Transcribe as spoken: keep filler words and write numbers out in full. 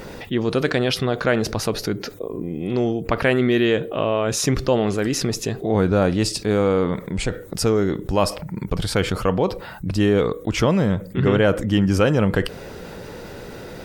И вот это, конечно, крайне способствует, ну, по крайней мере, симптомам зависимости. Ой, да, есть э, вообще целый пласт потрясающих работ, где ученые mm-hmm. говорят геймдизайнерам, как